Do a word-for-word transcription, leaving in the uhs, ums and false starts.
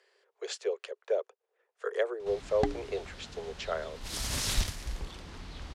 was still kept up, for everyone felt an interest in the child.